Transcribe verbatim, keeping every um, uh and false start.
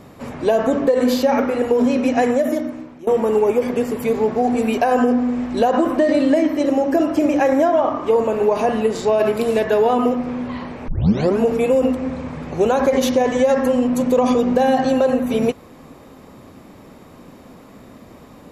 لا بد للشعب المغيب أن يثق يوما ويحدث في الربوع وئام لا بد للليث المكمكم أن يرى يوما وهل للظالمين دوام. المؤمنون هناك إشكاليات تطرح دائما في